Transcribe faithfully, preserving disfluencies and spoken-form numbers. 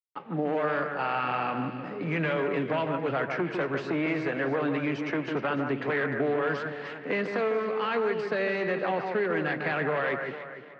more, um, you know, involvement with our troops overseas, and they're willing to use troops with undeclared wars. And so I would say that all three are in that category.